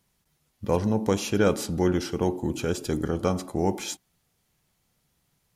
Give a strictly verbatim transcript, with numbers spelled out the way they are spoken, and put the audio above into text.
Должно поощряться более широкое участие гражданского общества